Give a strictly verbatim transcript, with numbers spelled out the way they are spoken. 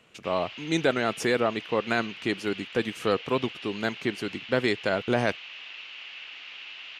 Minden olyan célra, amikor nem képződik, tegyük föl produktum, nem képződik bevétel, lehet